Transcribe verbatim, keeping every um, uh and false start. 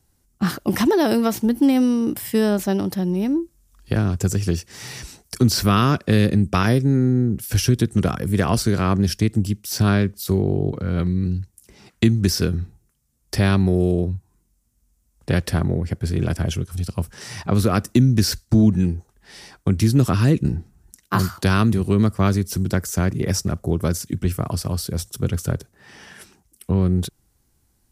Ach, und kann man da irgendwas mitnehmen für sein Unternehmen? Ja, tatsächlich. Und zwar äh, in beiden verschütteten oder wieder ausgegrabenen Städten gibt es halt so ähm, Imbisse. Thermo, der Thermo, ich habe jetzt den lateinischen Begriff nicht drauf, aber so eine Art Imbissbuden. Und die sind noch erhalten. Ach. Und da haben die Römer quasi zur Mittagszeit ihr Essen abgeholt, weil es üblich war, außer aus zur ersten zur Mittagszeit. Und